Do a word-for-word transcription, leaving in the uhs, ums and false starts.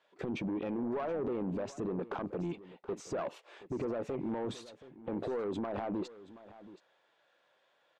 contribute, and why are they invested in the company itself? Because I think most employers might have these